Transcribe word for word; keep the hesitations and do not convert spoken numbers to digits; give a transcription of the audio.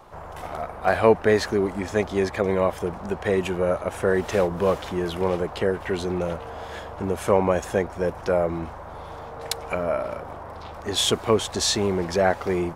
Uh, I hope basically what you think he is coming off the, the page of a, a fairy tale book. He is one of the characters in the in the film, I think, that um, uh, is supposed to seem exactly